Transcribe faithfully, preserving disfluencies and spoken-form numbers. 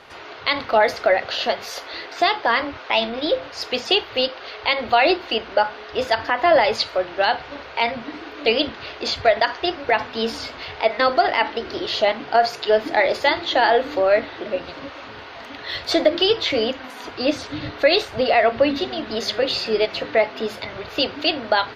and course corrections. Second, timely, specific, and varied feedback is a catalyst for growth. And third is productive practice and novel application of skills are essential for learning. So the key traits is, first, they are opportunities for students to practice and receive feedback